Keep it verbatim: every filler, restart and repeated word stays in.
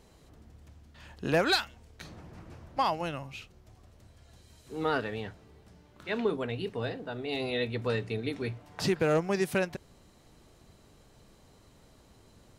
LeBlanc. Más o menos. Madre mía. Y es muy buen equipo, ¿eh? También el equipo de Team Liquid. Sí, pero es muy diferente.